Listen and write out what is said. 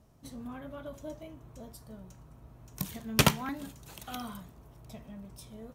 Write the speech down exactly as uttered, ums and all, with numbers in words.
Some water bottle flipping. Let's go. Tip number one. Uh, tip number two.